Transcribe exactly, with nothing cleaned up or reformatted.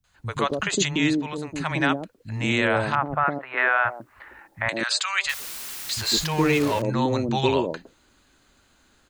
We've got, got Christian News Bulletin coming up near uh, half past the hour, and our story is the story of Norman Borlaug.